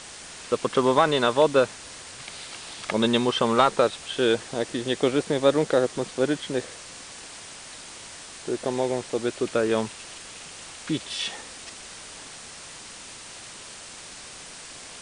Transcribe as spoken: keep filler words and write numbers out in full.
Zapotrzebowanie na wodę, one nie muszą latać przy jakichś niekorzystnych warunkach atmosferycznych, tylko mogą sobie tutaj ją pić.